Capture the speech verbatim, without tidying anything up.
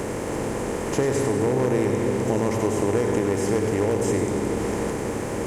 Često govorim ono što su rekli sveti oci,